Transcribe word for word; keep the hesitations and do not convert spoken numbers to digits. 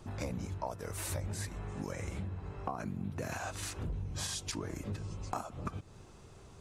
any other fancy way. I'm deaf, straight up.